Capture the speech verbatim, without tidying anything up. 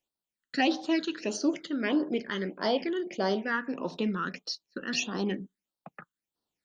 Gleichzeitig versuchte man mit einem eigenen Kleinwagen auf dem Markt zu erscheinen.